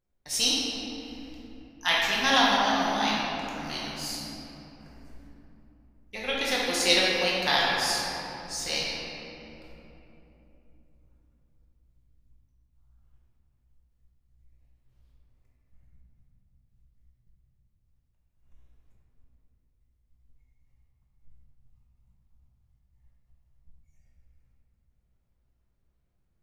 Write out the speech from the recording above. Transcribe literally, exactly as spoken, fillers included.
¿Así? Aquí en Alabama no hay, por lo menos. Yo creo que se pusieron muy caros. Sí.